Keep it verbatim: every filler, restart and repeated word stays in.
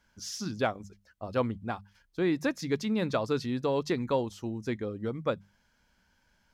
氏这样子啊，叫米娜。所以这几个纪念角色其实都建构出这个原本